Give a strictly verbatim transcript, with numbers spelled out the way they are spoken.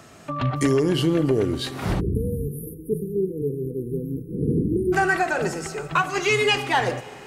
Η ωραία σου δεν μου άρεσε. Δεν ανακατώνεις εσύ. Αφού γίνει είναι ευκαιρέτη.